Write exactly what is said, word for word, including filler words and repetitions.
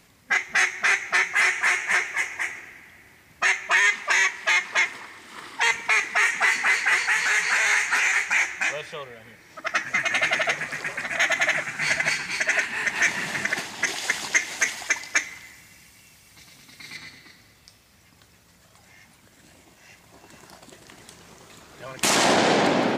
Left shoulder right here. You want to